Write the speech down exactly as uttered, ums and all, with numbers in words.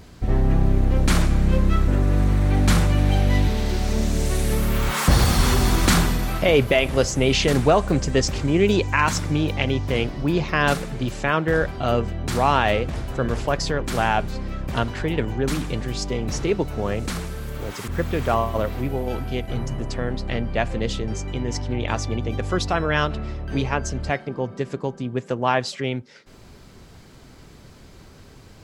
Hey, Bankless Nation. Welcome to this community Ask Me Anything. We have the founder of Rye from Reflexer Labs um, created a really interesting stablecoin. It's a crypto dollar. We will get into the terms and definitions in this community Ask Me Anything. The first time around, we had some technical difficulty with the live stream.